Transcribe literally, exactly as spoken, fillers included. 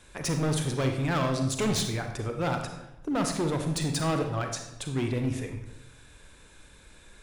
Active most of his waking hours, and strangely active at that, the Muskie was often too tired at night to read anything.